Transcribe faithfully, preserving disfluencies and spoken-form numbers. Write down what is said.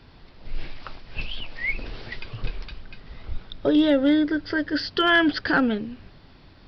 Oh yeah, it really looks like a storm's coming.